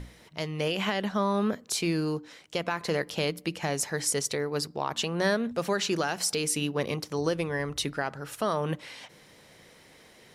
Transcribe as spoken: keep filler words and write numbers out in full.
and they head home to get back to their kids because her sister was watching them. Before she left, Stacy went into the living room to grab her phone.